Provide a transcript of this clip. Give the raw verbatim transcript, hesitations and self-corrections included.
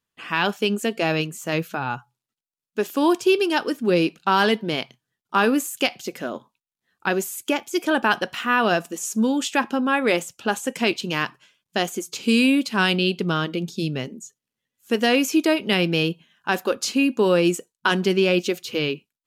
how things are going so far. Before teaming up with Whoop, I'll admit, I was sceptical. I was sceptical about the power of the small strap on my wrist plus a coaching app versus two tiny demanding humans. For those who don't know me, I've got two boys under the age of two.